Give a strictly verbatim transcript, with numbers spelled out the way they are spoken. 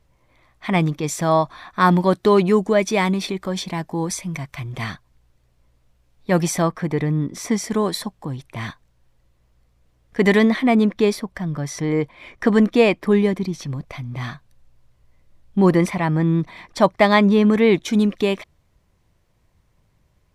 하나님께서 아무것도 요구하지 않으실 것이라고 생각한다. 여기서 그들은 스스로 속고 있다. 그들은 하나님께 속한 것을 그분께 돌려드리지 못한다. 모든 사람은 적당한 예물을 주님께